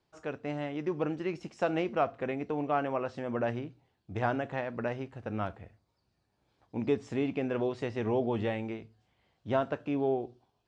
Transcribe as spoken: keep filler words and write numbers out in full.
करते हैं, यदि वो ब्रह्मचर्य की शिक्षा नहीं प्राप्त करेंगे तो उनका आने वाला समय बड़ा ही भयानक है, बड़ा ही खतरनाक है। उनके शरीर के अंदर बहुत से ऐसे रोग हो जाएंगे, यहाँ तक कि वो